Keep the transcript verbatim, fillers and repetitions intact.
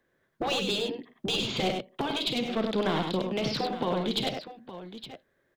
Weaving disse: pollice infortunato, nessun pollice,